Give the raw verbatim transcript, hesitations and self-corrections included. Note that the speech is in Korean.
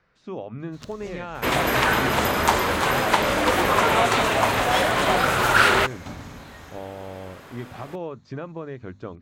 수 없는 손해냐? 어, 이게 과거 지난번의 결정.